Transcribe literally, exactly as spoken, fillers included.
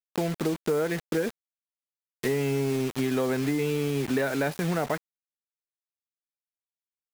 un producto de AliExpress eh, y lo vendí, le, le haces una página